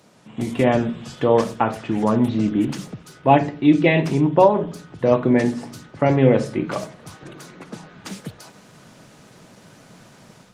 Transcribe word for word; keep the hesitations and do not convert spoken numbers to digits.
you can store up to one G B, but you can import documents from your S D card.